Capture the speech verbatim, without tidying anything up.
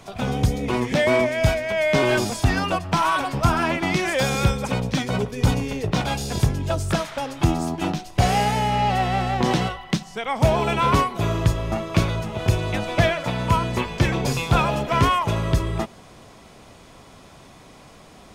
Yeah, but still the bottom line is to deal with it and do yourself at least be fair. Instead of holding on.